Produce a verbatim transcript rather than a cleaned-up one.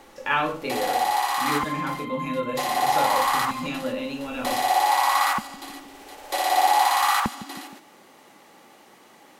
out there, you're going to have to go handle that shit yourself, because you can't let anyone else